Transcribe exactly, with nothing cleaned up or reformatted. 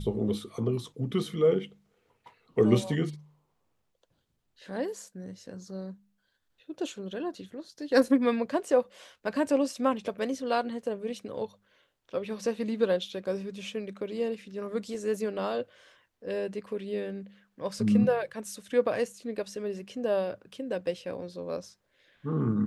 Ist noch irgendwas anderes Gutes vielleicht? Oder Boah, Lustiges? ich weiß nicht. Also, ich finde das schon relativ lustig. Also, man, man kann es ja auch, man kann es ja lustig machen. Ich glaube, wenn ich so einen Laden hätte, dann würde ich den auch, glaube ich, auch sehr viel Liebe reinstecken. Also, ich würde die schön dekorieren. Ich würde die noch wirklich saisonal äh, dekorieren. Und auch so Hm. Kinder, kannst du früher bei Eisdielen gab es immer diese Kinder, Kinderbecher und sowas. Hm.